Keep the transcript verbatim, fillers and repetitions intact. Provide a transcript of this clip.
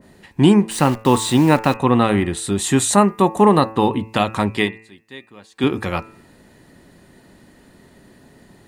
妊婦さんと新型コロナウイルス、出産とコロナといった関係について詳しく伺って